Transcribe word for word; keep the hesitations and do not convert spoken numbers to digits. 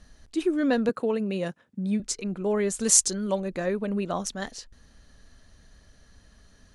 Do you remember calling me a mute, inglorious Liston long ago when we last met?